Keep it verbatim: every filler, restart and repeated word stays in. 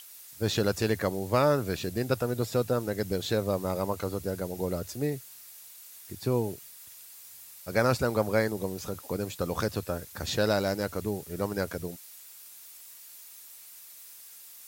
ושל אצילי כמובן, ושדינדה תמיד עושה אותם, נגד באר שבע, מהרמה כזאת היה גם הגול העצמי. קיצור, הגנה שלהם גם ראינו, גם במשחק הקודם שאתה לוחץ אותה, קשה לה להניע כדור, היא לא מניעה כדור.